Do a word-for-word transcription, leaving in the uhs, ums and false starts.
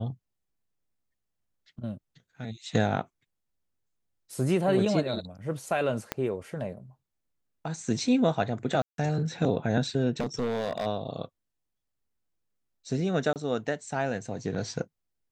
嗯，看一下死寂它的英文叫什么？是不是 Silence Hill 是那个吗？啊，死寂英文好像不叫 Silence Hill， 好像是叫做呃，死寂英文叫做 Dead Silence，我记得是。